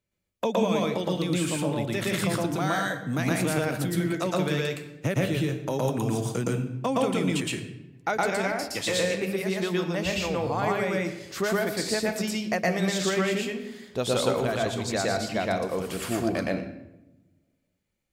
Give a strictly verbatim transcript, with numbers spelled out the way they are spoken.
Ook, ook mooi, al dat nieuws van, van die techgiganten. Maar mijn, mijn vraag, vraag natuurlijk elke week, heb, heb je ook nog een, een autonieuwtje? Uiteraard, yes, uh, in de V S wil de National Highway Traffic Safety Administration, dat is de overheidsorganisatie die gaat over het vervoer en